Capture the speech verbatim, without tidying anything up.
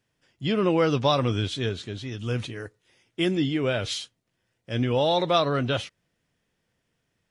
You don't know where the bottom of this is because he had lived here in the U S and knew all about our industrial